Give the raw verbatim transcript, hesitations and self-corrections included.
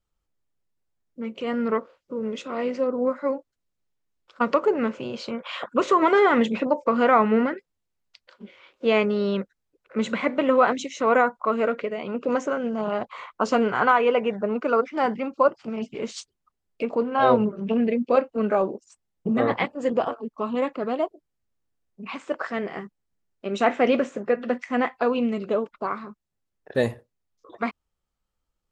مكان روحته ومش عايزة اروحه، اعتقد مفيش يعني. بص، هو انا مش بحب القاهرة عموما يعني. مش بحب اللي هو امشي في شوارع القاهرة كده يعني. ممكن مثلا آه، عشان انا عيلة جدا، ممكن لو رحنا دريم بارك ماشي قشطة، ياخدنا اه. ونروح دريم بارك ونروح. انما اه. انزل بقى في القاهرة كبلد، بحس بخنقة يعني. مش عارفة ليه، بس بجد بتخنق قوي من الجو بتاعها. فاهم.